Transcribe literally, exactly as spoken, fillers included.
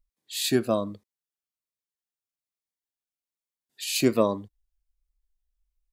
Siobhan, Siobhan.